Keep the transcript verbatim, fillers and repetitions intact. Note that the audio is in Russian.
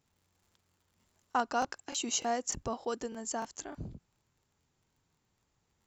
а как ощущается погода на завтра